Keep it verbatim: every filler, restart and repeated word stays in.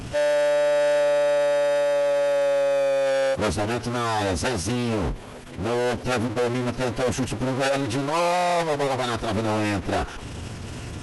Lançamento na área, Zezinho. No Kevin domina, tentou o chute pro Velho de novo. A bola vai na trave, não entra.